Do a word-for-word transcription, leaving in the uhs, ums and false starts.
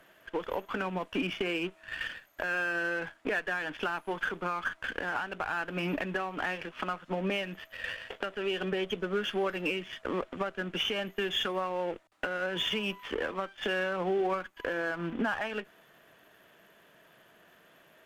wordt opgenomen op de I C. Uh, ja, daar in slaap wordt gebracht uh, aan de beademing. En dan eigenlijk vanaf het moment dat er weer een beetje bewustwording is, wat een patiënt dus zoal uh, ziet, wat ze hoort. Um, nou, eigenlijk